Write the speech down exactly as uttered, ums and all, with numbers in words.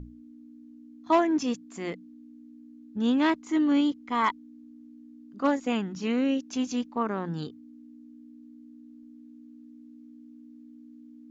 本日にがつむいかごぜんじゅういちじ頃に